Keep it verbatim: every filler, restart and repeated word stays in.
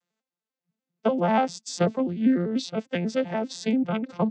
The last several years of things that have seemed uncomfortable